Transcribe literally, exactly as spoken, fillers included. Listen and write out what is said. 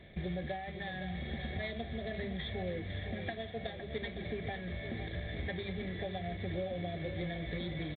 Gumagana. Kaya mas maganda yung short. Ang tagal ko bago pinag-isipan, sabihin ko lang siguro umabot din ng three days.